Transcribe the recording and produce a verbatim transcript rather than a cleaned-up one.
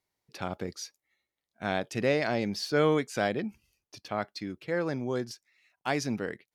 topics. Uh, today, I am so excited to talk to Carolyn Woods Eisenberg.